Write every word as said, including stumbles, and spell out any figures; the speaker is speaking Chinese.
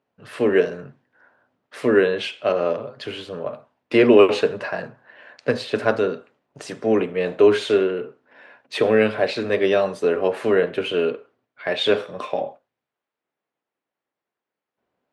富人富人是呃，就是什么跌落神坛，但其实他的几部里面都是穷人还是那个样子，然后富人就是还是很好。